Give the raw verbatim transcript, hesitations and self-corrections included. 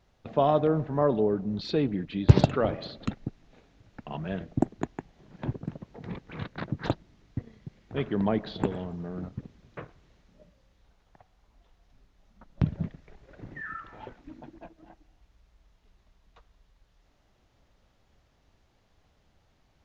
the Father, and from our Lord and Savior Jesus Christ. Amen. I think your mic's still on, Myrna.